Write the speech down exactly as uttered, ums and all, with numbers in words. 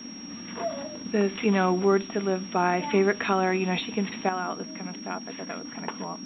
those, you know, words to live by, favorite color, you know, she can spell out this kind of stuff. I thought that was kind of cool.